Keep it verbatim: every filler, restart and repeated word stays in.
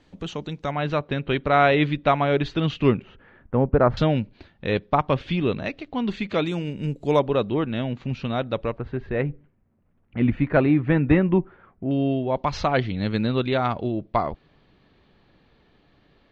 O pessoal tem que estar mais atento aí para evitar maiores transtornos. Então, a operação é, papa-fila, né, que é quando fica ali um, um colaborador, né, um funcionário da própria C C R, ele fica ali vendendo o, a passagem, né, vendendo ali a, o...